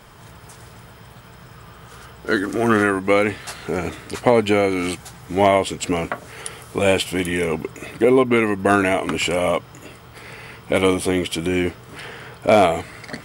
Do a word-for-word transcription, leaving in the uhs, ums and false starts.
Hey, good morning, everybody. Uh, apologize, it was a while since my last video, but got a little bit of a burnout in the shop. Had other things to do. Uh,